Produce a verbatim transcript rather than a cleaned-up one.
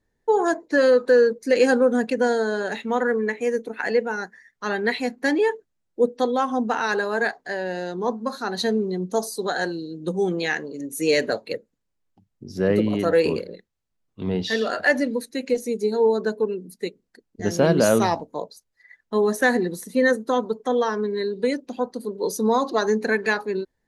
وهتلاقيها لونها كده احمر من ناحية دي، تروح قلبها على الناحية التانية، وتطلعهم بقى على ورق آه، مطبخ علشان يمتصوا بقى الدهون يعني الزيادة وكده، وتبقى زي طرية الفل. يعني. حلو ماشي. أوي. ادي البفتيك يا سيدي، هو ده كل البفتيك. ده يعني سهل مش قوي. صعب خالص. هو سهل، بس في ناس بتقعد بتطلع من البيض تحطه في البقسماط وبعدين ترجع في